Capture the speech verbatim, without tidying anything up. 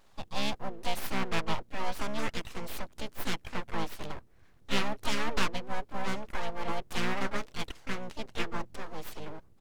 er uddessa বাবে প্ৰয়োজনীয় এখন চুক্তিত স্বাক্ষৰ কৰিছিলোঁ আৰু তেওঁৰ দাবীবোৰ পূৰণ কৰিবলৈ তেওঁৰ লগত এক সন্ধিত আবদ্ধ হৈছিলোঁ।